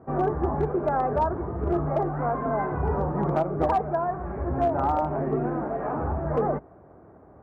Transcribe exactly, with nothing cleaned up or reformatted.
I gotta be the dance right now. You gotta go. I gotta be the dance. Nice.